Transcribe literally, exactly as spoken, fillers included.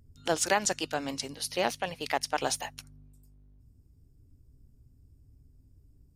dels grans equipaments industrials planificats per l'Estat.